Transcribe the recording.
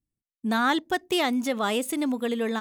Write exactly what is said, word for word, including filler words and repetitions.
നാൽപ്പത്തിയഞ്ച് വയസ്സിന് മുകളിലുള്ള